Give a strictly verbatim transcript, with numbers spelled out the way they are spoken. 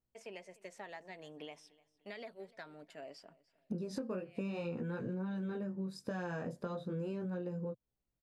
si les estés hablando en inglés. No les gusta mucho eso. ¿Y eso por qué? ¿No, no, no les gusta Estados Unidos? ¿No les gusta?